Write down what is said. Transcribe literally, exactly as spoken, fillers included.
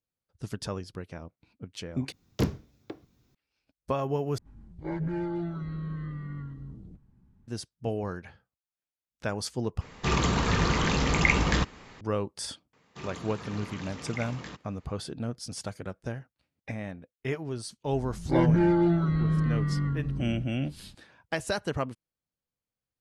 the Fratellis break out of jail. Okay. But what was this board that was full of wrote like what the movie meant to them on the post-it notes and stuck it up there, and it was overflowing with notes. It, mm-hmm. I sat there probably